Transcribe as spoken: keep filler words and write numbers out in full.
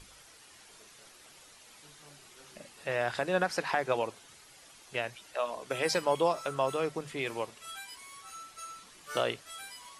آه، خلينا نفس الحاجة برضو. يعني اه بحيث الموضوع الموضوع يكون فير برضو. طيب